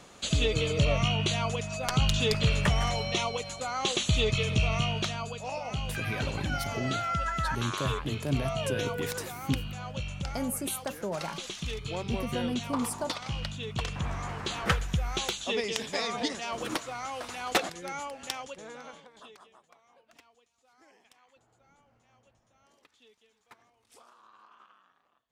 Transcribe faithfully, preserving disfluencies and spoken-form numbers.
Chicken bone, now it's on. Chicken bone, now it's on. Chicken bone, now it's on. För hela organisationen. Så det är inte, det är inte en lätt uppgift. En sista fråga. Utifrån en kunskap.